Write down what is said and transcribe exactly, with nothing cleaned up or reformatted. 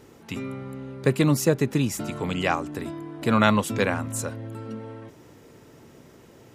perché non siate tristi come gli altri, che non hanno speranza.